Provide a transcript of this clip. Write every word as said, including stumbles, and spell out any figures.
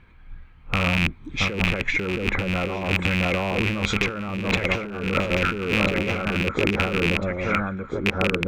Um, show texture, we can turn that off, turn that off. We can also turn on the texture, uh, uh, that you have in the texture, that you have in the